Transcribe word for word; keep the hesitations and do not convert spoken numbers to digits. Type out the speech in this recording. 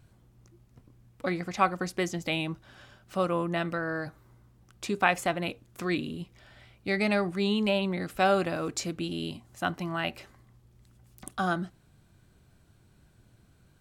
or your photographer's business name, photo number two five seven eight three, you're going to rename your photo to be something like, um,